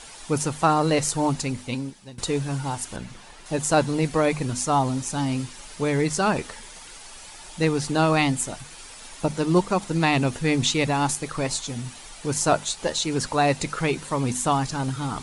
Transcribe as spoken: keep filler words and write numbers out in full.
was a far less haunting thing than to her husband, had suddenly broken the silence, saying, "Where is Oak?" There was no answer, but the look of the man of whom she had asked the question was such that she was glad to creep from his sight unharmed.